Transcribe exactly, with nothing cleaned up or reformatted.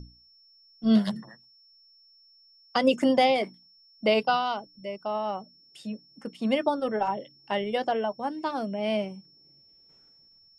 음. 아니, 근데 내가, 내가 비, 그 비밀번호를 알, 알려달라고 한 다음에